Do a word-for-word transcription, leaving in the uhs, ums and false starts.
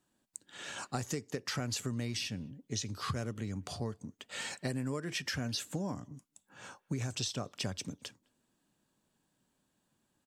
I think that transformation is incredibly important. And in order to transform, we have to stop judgment.